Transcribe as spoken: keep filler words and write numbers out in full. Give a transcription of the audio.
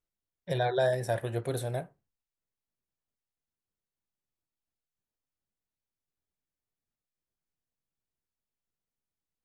Él habla de desarrollo personal.